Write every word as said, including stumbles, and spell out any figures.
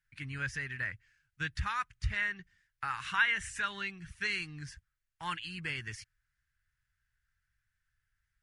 in U S A Today. The top ten uh, highest selling things on eBay this year.